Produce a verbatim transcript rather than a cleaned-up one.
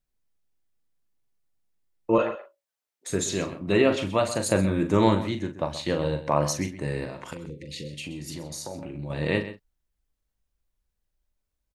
Ouais, c'est sûr. D'ailleurs, tu vois, ça, ça me donne envie de partir euh, par la suite. Et après, on va partir en Tunisie ensemble, moi et elle.